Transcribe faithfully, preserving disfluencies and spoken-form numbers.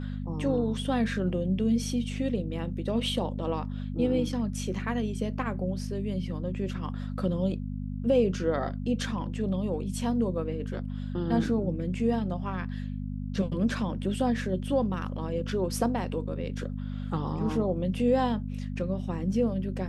就哦。算是伦敦西区里面比较小的了。因为嗯嗯。像其他的一些大公司运行的剧场，可能位置一场就能有一千多个位置。但是我嗯嗯。们剧院的话，整场就算是坐满了，也只有三百多个位置。就是我哦。们剧院整个环境就感